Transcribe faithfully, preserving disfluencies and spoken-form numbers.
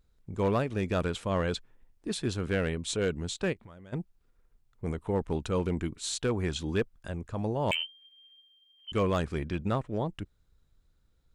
Golightly got as far as, "This is a very absurd mistake, my man," when the corporal told him to stow his lip and come along. Golightly did not want to.